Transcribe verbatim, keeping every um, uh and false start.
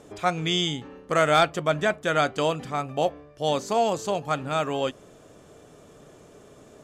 ทั้งนี้พระราชบัญญัติจราจรทางบกพ.ศ. สองพันห้าร้อย